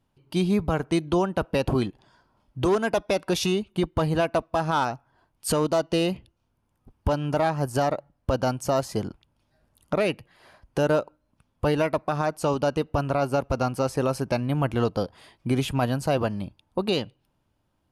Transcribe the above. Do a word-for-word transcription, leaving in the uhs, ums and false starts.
की ही भरती दोन टप्प्यात होईल। दोन टप्प्यात कशी की पहिला टप्पा हा चौदा ते पंधरा हजार पदांचा असेल, राईट। तर पहिला टप्पा हा चौदा ते पंधरा हजार पदांचा असेल असं त्यांनी म्हटलेलं होतं गिरीश महाजन साहेबांनी, ओके।